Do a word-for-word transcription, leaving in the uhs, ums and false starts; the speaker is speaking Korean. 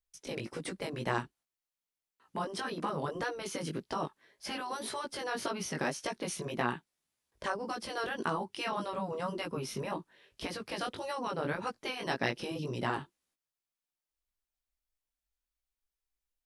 시스템이 구축됩니다. 먼저 이번 원단 메시지부터 새로운 수어 채널 서비스가 시작됐습니다. 다국어 채널은 아홉 개의 언어로 운영되고 있으며 계속해서 통역 언어를 확대해 나갈 계획입니다.